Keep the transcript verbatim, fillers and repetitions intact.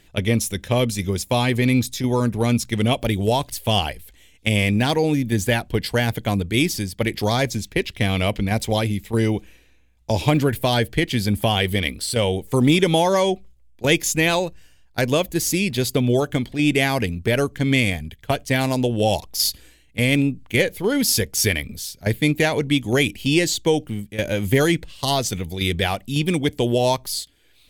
against the Cubs. He goes five innings, two earned runs given up, but he walked five. And not only does that put traffic on the bases, but it drives his pitch count up, and that's why he threw one hundred five pitches in five innings. So for me tomorrow, Blake Snell, I'd love to see just a more complete outing, better command, cut down on the walks, and get through six innings. I think that would be great. He has spoke uh, very positively about, even with the walks,